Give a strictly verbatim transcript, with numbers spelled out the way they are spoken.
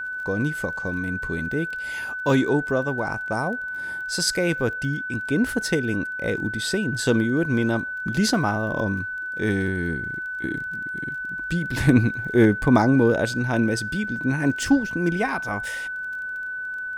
Gunny for at komme med en pointe, ikke? Og i Oh Brother, Where Art Thou, så skaber de en genfortælling af Odysseen, som i øvrigt minder lige så meget om øh, øh, Bibelen øh, på mange måder. Altså den har en masse Bibel, den har en tusind milliarder